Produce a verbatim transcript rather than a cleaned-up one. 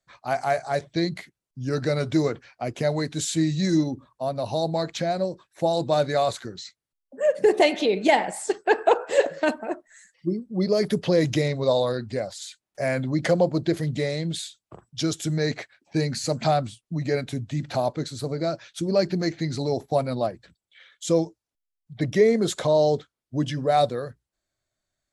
I, I, I think you're going to do it. I can't wait to see you on the Hallmark Channel, followed by the Oscars. Thank you. Yes. we, we like to play a game with all our guests, and we come up with different games just to make things. Sometimes we get into deep topics and stuff like that. So we like to make things a little fun and light. So the game is called Would You Rather?